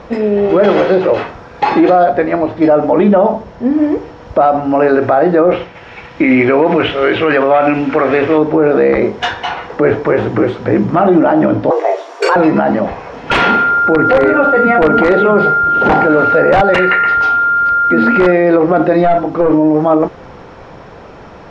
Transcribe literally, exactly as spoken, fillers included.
Y... Bueno, pues eso. Iba, teníamos que ir al molino uh-huh. para moler para ellos y luego pues eso llevaban un proceso pues de pues pues pues más de un año entonces, más de un año. Porque, porque esos, porque los cereales es que los mantenían con los más